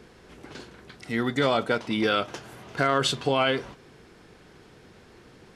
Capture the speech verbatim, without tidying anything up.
Here we go. I've got the uh, power supply